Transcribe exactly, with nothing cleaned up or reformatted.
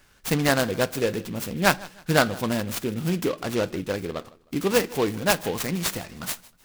セミナーなのでがっつりはできませんが、普段のこの辺のスクールの雰囲気を味わっていただければということで、こういうふうな構成にしてあります。